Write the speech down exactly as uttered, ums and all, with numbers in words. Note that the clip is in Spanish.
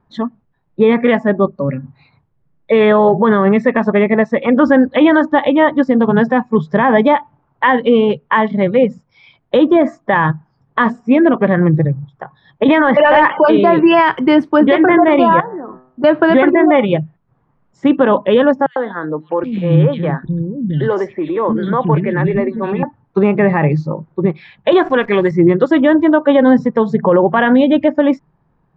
y ella quería ser doctora. Eh, o bueno, en ese caso que ella quería ser. Entonces, ella no está, ella, yo siento que no está frustrada, ella al, eh, al revés, ella está haciendo lo que realmente le gusta. Ella no pero está. Después eh, del día, después yo de entendería, después de yo entendería. Sí, pero ella lo estaba dejando porque ella lo decidió, no porque nadie le dijo, mira, tú tienes que dejar eso. Ella fue la que lo decidió. Entonces yo entiendo que ella no necesita un psicólogo. Para mí ella hay que felicitar